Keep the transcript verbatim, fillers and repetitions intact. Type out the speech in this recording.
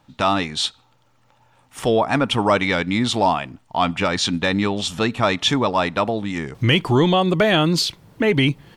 days. For Amateur Radio Newsline, I'm Jason Daniels, V K two L A W. Make room on the bands, maybe.